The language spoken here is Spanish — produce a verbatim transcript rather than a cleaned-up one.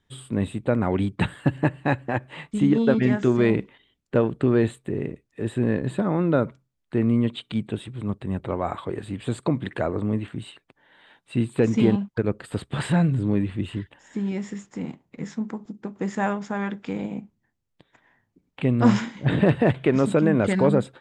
necesitan ahorita. Sí, yo Sí, también ya sé. tuve, tu- tuve este, ese- esa onda de niño chiquito, sí, pues no tenía trabajo y así, pues es complicado, es muy difícil. Sí, te entiendo Sí, de lo que estás pasando, es muy difícil. sí, es este, es un poquito pesado saber que, Que no, que no sí, salen que, las que no, cosas.